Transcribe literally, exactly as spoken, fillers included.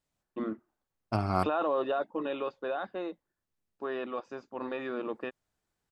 Y, Ajá. claro, ya con el hospedaje, pues lo haces por medio de lo que es